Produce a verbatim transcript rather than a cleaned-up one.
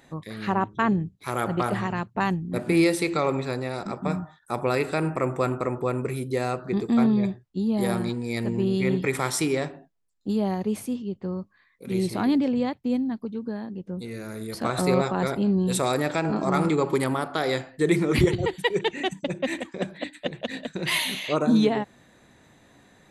Oh, kayak gitu. harapan, lebih ke Harapan. harapan. Tapi Mm-mm. ya sih kalau misalnya apa, Mm-mm. apalagi kan perempuan-perempuan berhijab gitu kan ya, Mm-mm. Iya, yang ingin lebih mungkin privasi ya, iya risih gitu. Di soalnya risih. diliatin aku juga gitu. Iya, iya So, eh, pastilah pas Kak. ini. Ya, soalnya kan Heeh. orang juga punya mata ya, jadi ngelihat orang juga. Iya,